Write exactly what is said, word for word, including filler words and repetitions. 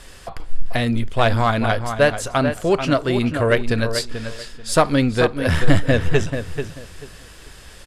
and you play higher notes. High That's, notes. unfortunately That's unfortunately incorrect, incorrect and it's, and it's something that...